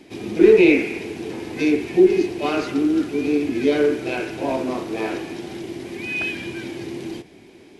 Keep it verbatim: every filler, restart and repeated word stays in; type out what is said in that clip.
bring in the foolish person to the real platform of life.